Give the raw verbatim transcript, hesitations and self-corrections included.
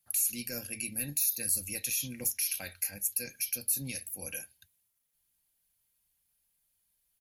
Jagdflieger-Regiment der sowjetischen Luftstreitkräfte stationiert wurde.